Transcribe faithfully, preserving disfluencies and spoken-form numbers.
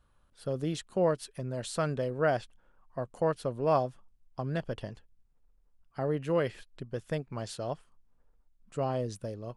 So these courts in their Sunday rest are courts of love, omnipotent. I rejoice to bethink myself, dry as they look,